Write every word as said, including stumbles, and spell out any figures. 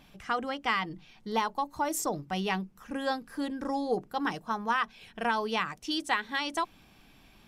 เข้าด้วยกันแล้วก็ค่อยส่งไปยังเครื่องขึ้นรูปก็หมายความว่าเราอยากที่จะให้เจ้า